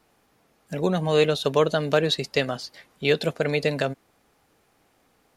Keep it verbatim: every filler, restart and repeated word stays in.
Algunos modelos soportan varios sistemas, y otros permiten cambiar